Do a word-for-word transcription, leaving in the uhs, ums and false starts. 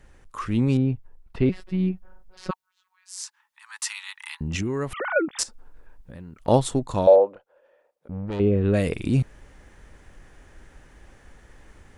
creamy, tasty, Summer Swiss imitated injera fruit, and also called Baileys.